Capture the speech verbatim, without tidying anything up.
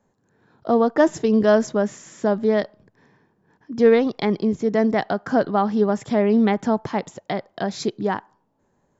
a worker's fingers were severed during an incident that occurred while he was carrying metal pipes at a shipyard